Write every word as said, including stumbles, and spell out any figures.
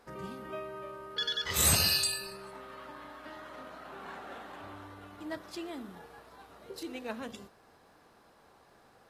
Inapcingan. Ciningahan.